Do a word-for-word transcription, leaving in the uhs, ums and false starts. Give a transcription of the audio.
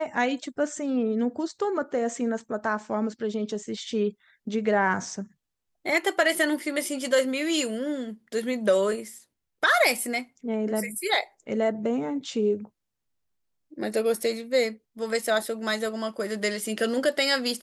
aí, tipo assim, não costuma ter assim nas plataformas pra gente assistir de graça. É, tá parecendo um filme assim de dois mil e um, dois mil e dois. Parece, né? É, ele Não é, sei se é, ele é bem antigo. mas eu gostei de ver. Vou ver se eu acho mais alguma coisa dele assim que eu nunca tenha visto.